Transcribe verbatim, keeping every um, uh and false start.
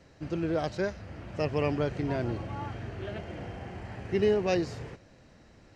আসে তারপর আমরা কিনে আনি কিনে বাইশ